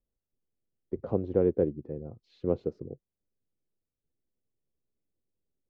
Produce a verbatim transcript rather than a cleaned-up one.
で感じられたりみたいな、しました、その。